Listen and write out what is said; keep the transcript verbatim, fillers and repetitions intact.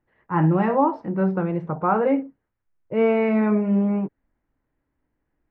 a nuevos, entonces también está padre. Em,